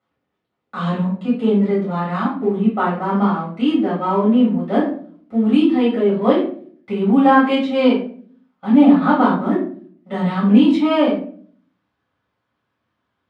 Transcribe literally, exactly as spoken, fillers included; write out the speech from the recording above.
આરોગ્ય કેન્દ્ર દ્વારા પૂરી પાડવામાં આવતી દવાઓની મુદત પૂરી થઈ ગઈ હોય તેવું લાગે છે અને આ બાબત ડરામણી છે.